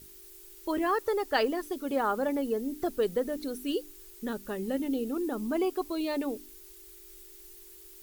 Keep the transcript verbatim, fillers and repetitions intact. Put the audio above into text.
పురాతన కైలాసగుడి ఆవరణ ఎంత పెద్దదో చూసి నా కళ్ళను నేను నమ్మలేకపోయాను.